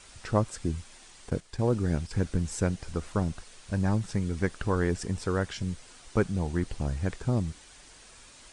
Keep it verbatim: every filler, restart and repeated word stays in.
Trotsky that telegrams had been sent to the front announcing the victorious insurrection, but no reply had come.